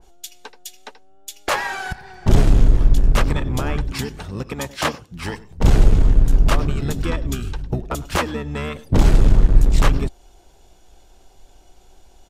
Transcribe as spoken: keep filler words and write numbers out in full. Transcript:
Looking at my drip, looking at your drip. Mommy, look at me, oh, I'm killing it.